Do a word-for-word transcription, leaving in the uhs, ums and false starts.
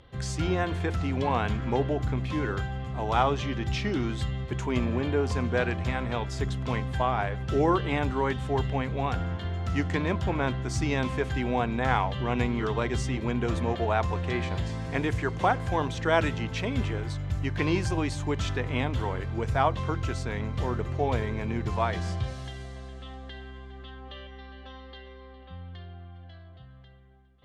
C N fifty-one mobile computer allows you to choose between Windows Embedded Handheld six point five or Android four point one. You can implement the C N fifty-one now running your legacy Windows mobile applications. And if your platform strategy changes, you can easily switch to Android without purchasing or deploying a new device.